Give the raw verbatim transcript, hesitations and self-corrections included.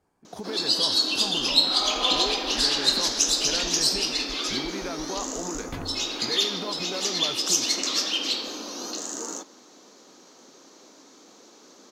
코벳에서 텀블러, 오랩에서 계란 대신 요리란과 오믈렛, 내일 더 빛나는 마스크